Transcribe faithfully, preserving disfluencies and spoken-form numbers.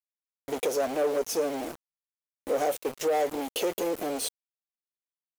because I know what's in there. You'll have to drag me kicking and